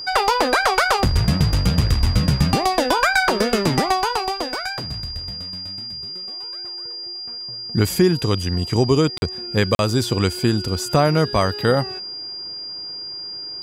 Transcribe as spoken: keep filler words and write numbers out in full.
Le filtre du micro brut est basé sur le filtre Steiner-Parker